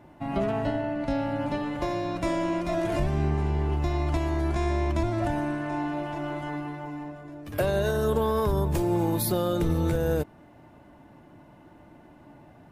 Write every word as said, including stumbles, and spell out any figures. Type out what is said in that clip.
صلى